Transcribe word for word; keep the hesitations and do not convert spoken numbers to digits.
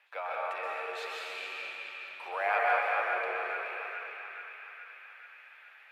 God did was he grabbed